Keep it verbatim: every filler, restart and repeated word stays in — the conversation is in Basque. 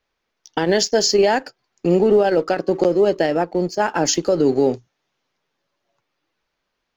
Anestesiak ingurua lokartuko du eta ebakuntza hasiko dugu.